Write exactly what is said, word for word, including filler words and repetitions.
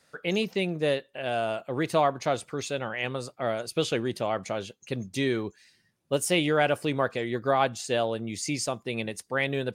anything that uh, a retail arbitrage person or Amazon, or especially retail arbitrage, can do. Let's say you're at a flea market or your garage sale and you see something and it's brand new in the